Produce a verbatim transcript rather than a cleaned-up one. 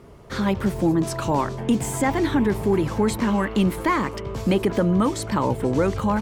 high-performance car. It's seven hundred forty horsepower. In fact, make it the most powerful road car